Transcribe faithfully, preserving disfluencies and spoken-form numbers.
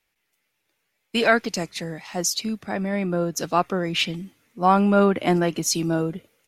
The architecture has two primary modes of operation: long mode and legacy mode.